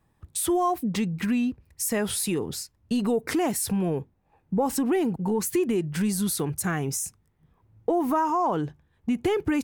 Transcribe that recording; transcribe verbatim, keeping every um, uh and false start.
twelve degree Celsius. E go clear small, but rain go still dey drizzle sometimes. Overall, the temperature